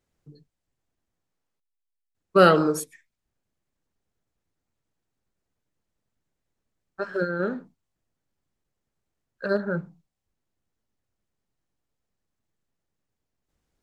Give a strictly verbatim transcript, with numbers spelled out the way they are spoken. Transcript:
Vamos. Aham, aham.